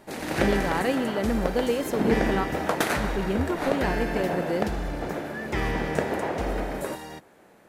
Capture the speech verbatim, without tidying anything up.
நீங்க அறை இல்லைன்னு முதல்லயே சொல்லியிருக்கலாம். இப்ப எங்க போய் அறை தேடுறது?